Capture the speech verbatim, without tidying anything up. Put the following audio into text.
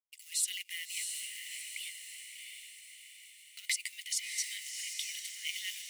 Kuissa lepääviä koiraeläimiä. kaksikymmentäseitsemän vuoden kiertova elämä